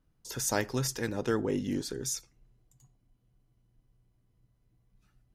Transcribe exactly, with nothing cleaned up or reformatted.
to cyclists and other way users.